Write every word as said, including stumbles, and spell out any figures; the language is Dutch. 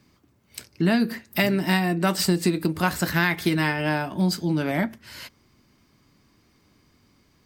Leuk. En uh, dat is natuurlijk een prachtig haakje naar uh, ons onderwerp.